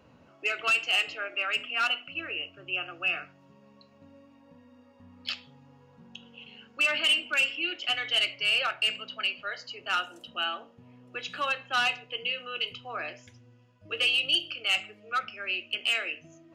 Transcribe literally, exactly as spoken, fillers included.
We are going to enter a very chaotic period for the unaware. We are heading for a huge energetic day on April twenty-first, two thousand twelve, which coincides with the new moon in Taurus, with a unique connect with Mercury in Aries.